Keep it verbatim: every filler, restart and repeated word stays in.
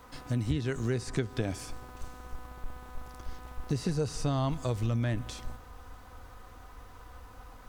and he's at risk of death. This is a psalm of lament.